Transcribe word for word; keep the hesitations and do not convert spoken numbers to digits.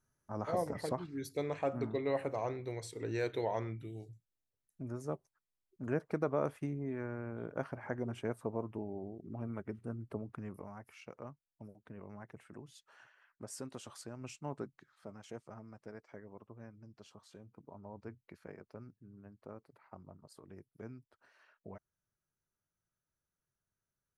على اه، حد محدش صح. بيستنى حد، مم. كل واحد عنده مسؤولياته وعنده. بالظبط. غير كده بقى في آه، آخر حاجة أنا شايفها برضو مهمة جدا. أنت ممكن يبقى معاك الشقة وممكن يبقى معاك الفلوس، بس أنت شخصيا مش ناضج. فأنا شايف أهم تالت حاجة برضو هي إن أنت شخصيا تبقى ناضج كفاية إن أنت تتحمل مسؤولية بنت